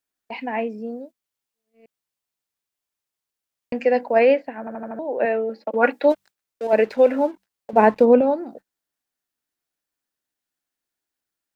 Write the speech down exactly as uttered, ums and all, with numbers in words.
إحنا عايزينه كده كويس عملته وصورته ووريته لهم وبعته لهم.